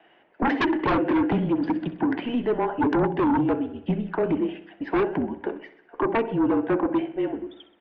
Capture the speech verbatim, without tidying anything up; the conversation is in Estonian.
Kunstiteatri tellimused kippunud hilinema ja toote ulla mingi kivikaalilehk, mis vajab puudutamist, aga padi olevat väga pehme ja mõnus.